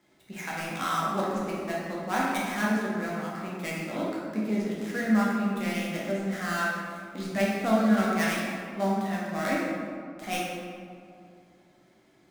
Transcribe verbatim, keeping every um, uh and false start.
to be having are what does success look like and how does a real marketing journey look? Because a true marketing journey that doesn't have, which is based on an organic long-term growth, takes